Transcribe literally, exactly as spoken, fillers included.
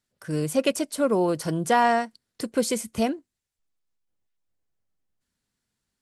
그 세계 최초로 전자 투표 시스템